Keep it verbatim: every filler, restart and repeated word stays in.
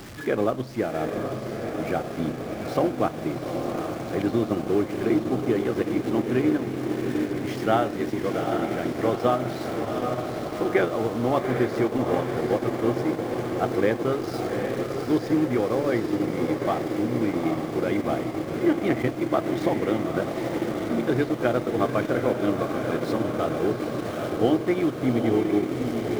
que era lá do Ceará, do Jaci, só um quarteto. Eles usam dois, três, porque aí as equipes não treinam, eles trazem esses jogadores já entrosados. O que não aconteceu com o Rota. O Rota trouxe atletas do Cimo de Oroz, de Patu e por aí vai. E tinha gente que bateu sobrando, né? Muitas vezes o cara, o rapaz está jogando a competição, não está no outro. Ontem o time de Rodolfo